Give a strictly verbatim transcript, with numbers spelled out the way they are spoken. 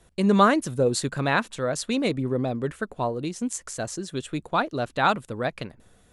In the minds of those who come after us, we may be remembered for qualities and successes which we quite left out of the reckoning.